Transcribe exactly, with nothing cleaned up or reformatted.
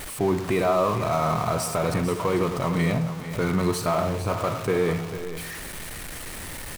full tirado a, a estar haciendo código toda mi vida. Entonces me gustaba esa parte de,